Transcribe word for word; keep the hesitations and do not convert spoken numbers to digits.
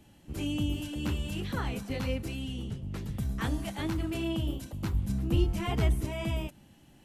हाय जलेबी, अंग अंग में मीठा रस है।